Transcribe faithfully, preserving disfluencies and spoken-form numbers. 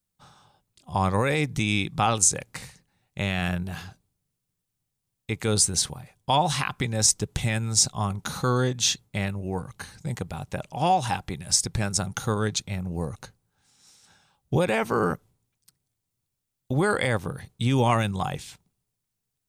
Honoré de Balzac. And it goes this way. All happiness depends on courage and work. Think about that. All happiness depends on courage and work. Whatever, wherever you are in life,